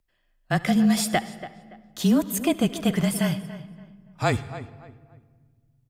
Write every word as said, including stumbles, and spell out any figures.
わかりました。気をつけて来てください。はい。